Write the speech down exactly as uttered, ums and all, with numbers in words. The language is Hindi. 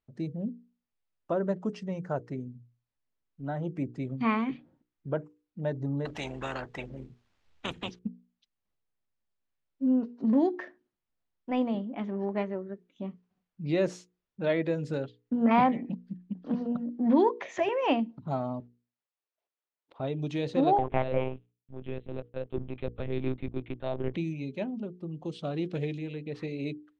खाती हूँ पर मैं कुछ नहीं खाती हूँ, ना ही पीती हूँ, है। बट मैं दिन में तीन बार आती हूँ। हम्म, भूख। नहीं नहीं, ऐसे भूख कैसे हो सकती है। Yes, right answer. मैं हम्म, भूख सही में। हाँ भाई, मुझे ऐसे वो लगता है मुझे ऐसा लगता है तुमने क्या पहेलियों की कोई किताब रटी हुई है क्या? मतलब तुमको सारी पहेलियां लेके ऐसे एक